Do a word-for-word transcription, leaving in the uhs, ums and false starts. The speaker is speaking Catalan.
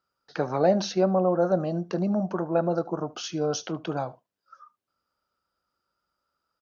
És que a València, malauradament, tenim un problema de corrupció estructural.